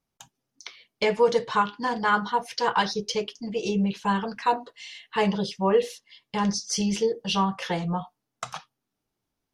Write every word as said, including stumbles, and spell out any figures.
Er wurde Partner namhafter Architekten wie Emil Fahrenkamp, Heinrich Wolff, Ernst Ziesel, Jean Krämer.